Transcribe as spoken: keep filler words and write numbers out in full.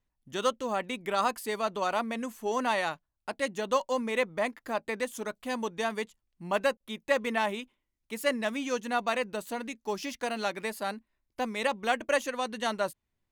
ਜਦੋਂ ਤੁਹਾਡੀ ਗ੍ਰਾਹਕ ਸੇਵਾ ਦੁਆਰਾ ਮੈਨੂੰ ਫ਼ੋਨ ਆਇਆ ਅਤੇ ਜਦੋਂ ਉਹ ਮੇਰੇ ਬੈਂਕ ਖਾਤੇ ਦੇ ਸੁਰੱਖਿਆ ਮੁੱਦਿਆਂ ਵਿੱਚ ਮਦਦ ਕੀਤੇ ਬਿਨਾਂ ਹੀ ਕਿਸੇ ਨਵੀਂ ਯੋਜਨਾ ਬਾਰੇ ਦੱਸਣ ਦੀ ਕੋਸ਼ਿਸ਼ ਕਰਨ ਲੱਗਦੇ ਸਨ ਤਾਂ ਮੇਰਾ ਬਲੱਡ ਪ੍ਰੈਸ਼ਰ ਵਧ ਜਾਂਦਾ ਸੀ।